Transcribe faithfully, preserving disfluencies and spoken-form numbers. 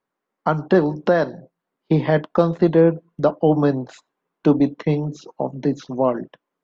Until then, he had considered the omens to be things of this world.